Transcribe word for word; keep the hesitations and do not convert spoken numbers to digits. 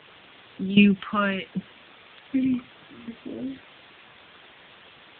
you put